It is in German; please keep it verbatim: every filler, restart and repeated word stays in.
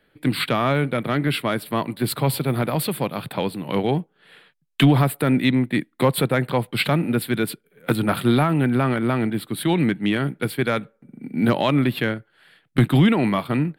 dem Stahl da dran geschweißt war und das kostet dann halt auch sofort achttausend Euro. Du hast dann eben die, Gott sei Dank darauf bestanden, dass wir das, also nach langen, langen, langen Diskussionen mit mir, dass wir da eine ordentliche Begrünung machen.